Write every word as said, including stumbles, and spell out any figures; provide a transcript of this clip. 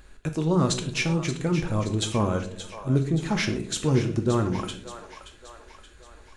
At the last, a charge of gunpowder was fired, and with concussion exploded the dynamite.